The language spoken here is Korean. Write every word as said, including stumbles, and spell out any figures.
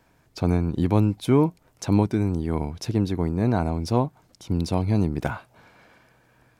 저는 이번 주 잠 못 드는 이유 책임지고 있는 아나운서 김정현입니다.